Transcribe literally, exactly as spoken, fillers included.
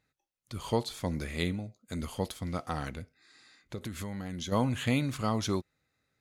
de God van de hemel en de God van de aarde, dat u voor mijn zoon geen vrouw zult